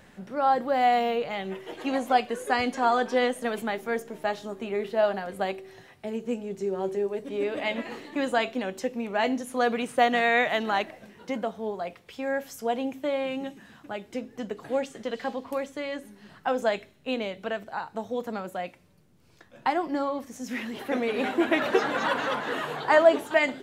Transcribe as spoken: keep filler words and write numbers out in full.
Broadway, and he was like the Scientologist, and it was my first professional theater show, and I was like, anything you do, I'll do it with you. And he was like, you know, took me right into Celebrity Center and like did the whole like pure sweating thing, like did, did the course, did a couple courses. I was like in it, but uh, the whole time I was like, I don't know if this is really for me. Like, I like spent